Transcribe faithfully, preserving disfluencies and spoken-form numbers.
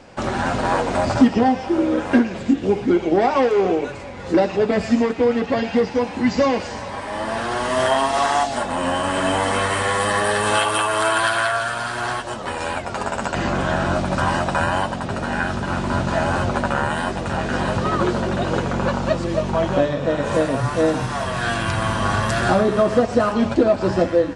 Ce qui prouve, ce qui prouve que, waouh, l'acrobatie moto n'est pas une question de puissance. Eh, eh, eh, eh. Ah oui, non, ça c'est un rupteur, ça s'appelle.